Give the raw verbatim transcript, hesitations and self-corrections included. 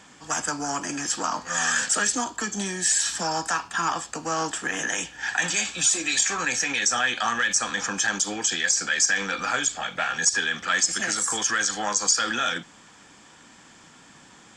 weather warning as well. Right. So it's not good news for that part of the world, really. And yet, you see, the extraordinary thing is, I, I read something from Thames Water yesterday saying that the hosepipe ban is still in place because, of course, reservoirs are so low.